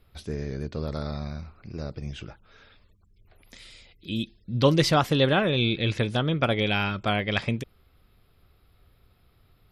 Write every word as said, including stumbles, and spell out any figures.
de, de toda la, la península. ¿Y dónde se va a celebrar el, el certamen para que la para que la gente